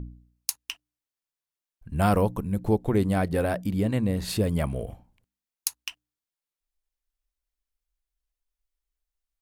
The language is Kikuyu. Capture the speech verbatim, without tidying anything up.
Narok nĩkuo kũrĩ nyanjara iria nene cia nyamũ.